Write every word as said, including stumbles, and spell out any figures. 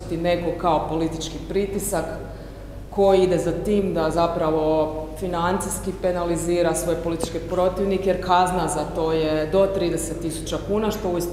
neko kao politički pritisak koji ide za tim da zapravo financijski penalizira svoje političke protivnike, jer kazna za to je do trideset tisuća kuna, što uistinu